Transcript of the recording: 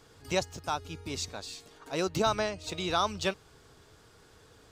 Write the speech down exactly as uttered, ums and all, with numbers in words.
मध्यस्थता की पेशकश। अयोध्या में श्री राम जन्म